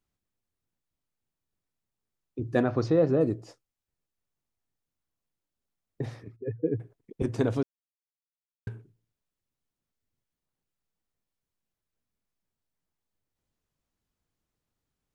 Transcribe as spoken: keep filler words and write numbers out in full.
التنافسية زادت. التنافس.